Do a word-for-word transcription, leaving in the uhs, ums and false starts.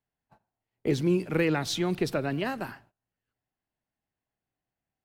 Es mi relación que está dañada.